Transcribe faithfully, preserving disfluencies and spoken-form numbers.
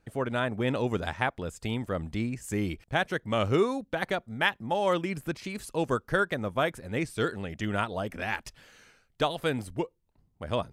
forty-nine win over the hapless team from D C. Patrick Mahou, backup Matt Moore leads the Chiefs over Kirk and the Vikes, and they certainly do not like that. Dolphins, wait, hold on.